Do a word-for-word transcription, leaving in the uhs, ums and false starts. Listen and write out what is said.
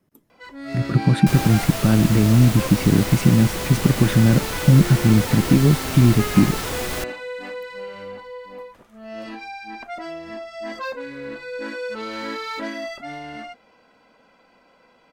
El propósito principal de un edificio de oficinas es proporcionar un administrativos y directivos.